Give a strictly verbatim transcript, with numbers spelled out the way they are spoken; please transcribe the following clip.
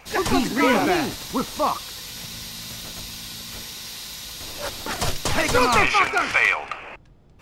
Look what's real bad. We're fucked. Take him out. Mission failed.